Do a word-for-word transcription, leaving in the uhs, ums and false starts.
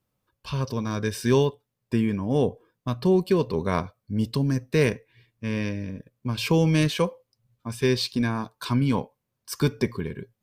パートナーですよっていうのを、まあ、東京都が認めて、えーまあ、証明書、まあ、正式な紙を作ってくれる